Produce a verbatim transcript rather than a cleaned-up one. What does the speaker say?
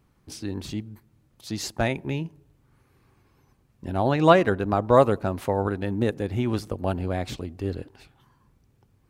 And she, she spanked me. And only later did my brother come forward and admit that he was the one who actually did it.